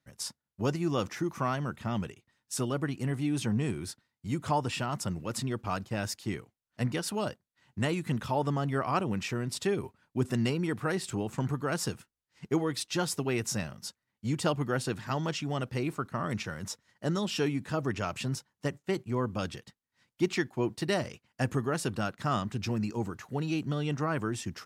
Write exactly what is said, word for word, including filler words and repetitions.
Whether you love true crime or comedy, celebrity interviews or news, you call the shots on what's in your podcast queue. And guess what? Now you can call them on your auto insurance too with the Name Your Price tool from Progressive. It works just the way it sounds. You tell Progressive how much you want to pay for car insurance, and they'll show you coverage options that fit your budget. Get your quote today at progressive dot com to join the over twenty-eight million drivers who trust